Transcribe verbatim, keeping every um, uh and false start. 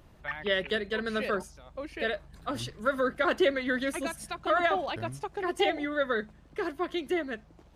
back. Yeah, get it, get him in there first. Oh shit! Get it. Oh shit, River! God damn it, you're useless. I got stuck on Hurry the pole. I got stuck on God the pole. God damn you, River! God fucking damn it!